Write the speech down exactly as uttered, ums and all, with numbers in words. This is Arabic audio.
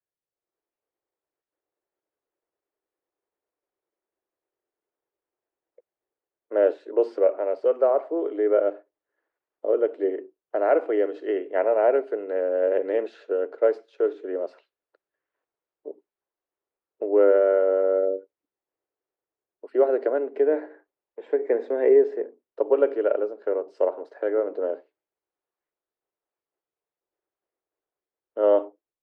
ماشي، بص بقى، انا السؤال ده عارفه ليه بقى. اقول لك ليه. انا عارف هي مش ايه، يعني انا عارف ان ان هي مش كرايست تشيرش دي مثلا. و... وفي واحده كمان كده، مش فاكر كان اسمها ايه س... طب بقول لك ايه، لا لازم خيارات الصراحه، مستحيل اجيبها من دماغي. اه.